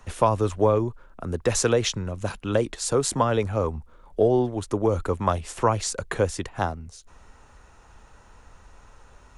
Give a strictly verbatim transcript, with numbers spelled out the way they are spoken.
My father's woe and the desolation of that late so smiling home, all was the work of my thrice accursed hands.